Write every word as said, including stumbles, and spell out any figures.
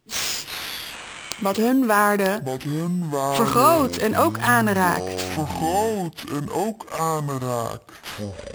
Wat hun waarde, wat hun waarde vergroot en ook aanraakt. Vergroot en ook aanraakt.